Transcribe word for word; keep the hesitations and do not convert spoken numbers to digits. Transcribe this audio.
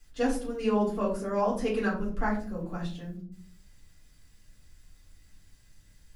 just when the old folks are all taken up with practical questions.